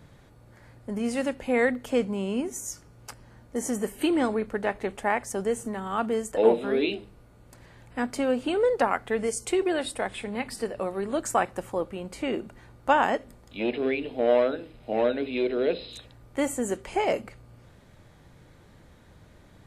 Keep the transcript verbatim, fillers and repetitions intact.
And these are the paired kidneys. This is the female reproductive tract, so this knob is the ovary. ovary. Now to a human doctor, this tubular structure next to the ovary looks like the fallopian tube, but uterine horn, horn of uterus. This is a pig.